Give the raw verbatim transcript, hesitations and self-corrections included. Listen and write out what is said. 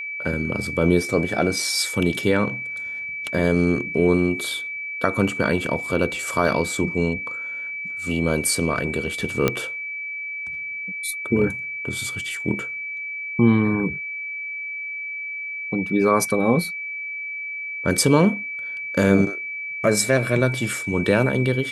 Ähm, also bei mir ist, glaube ich, alles von Ikea. Ähm, und da konnte ich mir eigentlich auch relativ frei aussuchen, wie mein Zimmer eingerichtet wird. Genau, Cool. das ist richtig gut. Hm. Und wie sah es dann aus? Mein Zimmer, Ja. ähm, also es wäre relativ modern eingerichtet.